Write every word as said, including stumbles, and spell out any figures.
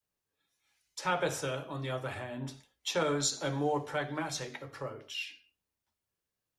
Tabitha, on the other hand, chose a more pragmatic approach.